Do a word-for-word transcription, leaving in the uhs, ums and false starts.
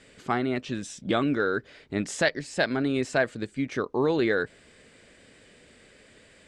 finances younger and set your set money aside for the future earlier.